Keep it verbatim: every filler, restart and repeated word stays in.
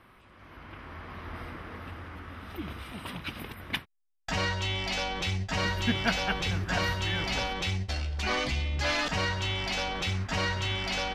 That's beautiful.